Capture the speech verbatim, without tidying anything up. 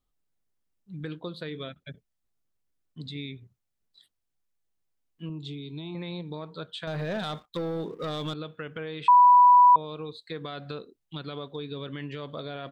बिल्कुल सही बात है। जी। जी नहीं नहीं, बहुत अच्छा है। आप तो अ, मतलब प्रिपरेशन और उसके बाद मतलब कोई गवर्नमेंट जॉब अगर आप